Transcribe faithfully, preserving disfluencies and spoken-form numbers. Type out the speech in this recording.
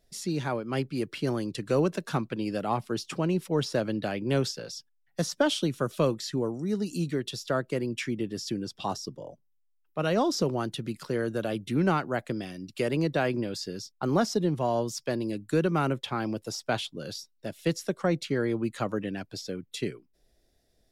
see how it might be appealing to go with a company that offers twenty-four seven diagnosis, especially for folks who are really eager to start getting treated as soon as possible. But I also want to be clear that I do not recommend getting a diagnosis unless it involves spending a good amount of time with a specialist that fits the criteria we covered in episode two.